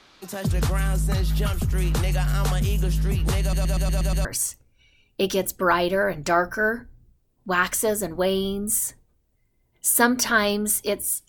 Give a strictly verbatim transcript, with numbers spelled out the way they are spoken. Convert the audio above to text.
Touch the ground since Jump Street, nigga. I'm an Eagle Street, nigga. It gets brighter and darker, waxes and wanes. Sometimes it's